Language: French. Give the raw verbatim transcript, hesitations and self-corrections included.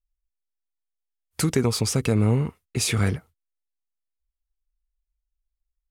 Tout est dans son sac à main et sur elle.